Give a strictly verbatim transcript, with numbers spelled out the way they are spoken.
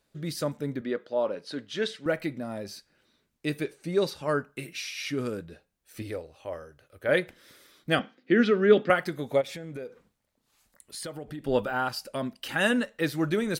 be something to be applauded. So just recognize if it feels hard, it should feel hard, okay? Now, here's a real practical question that several people have asked. Um, can, as we're doing this